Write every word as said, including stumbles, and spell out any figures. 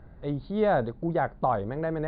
ไอ้เหี้ยเดี๋ยวกูอยากต่อยแม่งได้ไหม